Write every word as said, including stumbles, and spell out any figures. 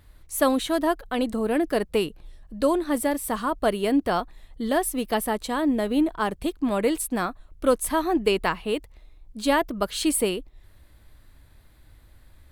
संशोधक आणि धोरणकर्ते दोन हजार सहा पर्यंत लस विकासाच्या नवीन आर्थिक मॉडेल्सना प्रोत्साहन देत आहेत, ज्यात बक्षिसे